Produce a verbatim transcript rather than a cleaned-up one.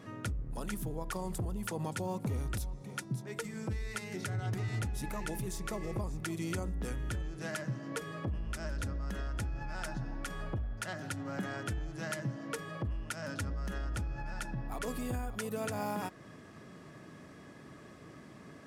Money for account, money for my pocket. Make you rich, and I be. She can't go face, she can't go bank, be the anthem. Do that, that's what I do. That's what I do. That's what I do. I boogie at me dollar.